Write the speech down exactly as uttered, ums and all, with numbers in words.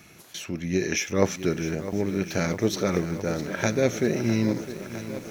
سوریه اشراف داره، مورد تعرض قرار بدن. هدف این